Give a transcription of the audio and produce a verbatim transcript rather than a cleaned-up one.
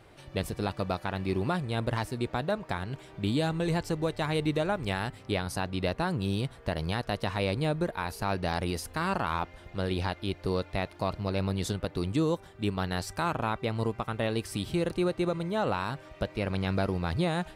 Dan setelah kebakaran di rumahnya berhasil dipadamkan, dia melihat sebuah cahaya di dalamnya yang saat didatangi, ternyata cahayanya berasal dari Scarab. Melihat itu, Ted Kord mulai menyusun petunjuk di mana Scarab yang merupakan relik sihir tiba-tiba menyala, petir menyambar rumahnya,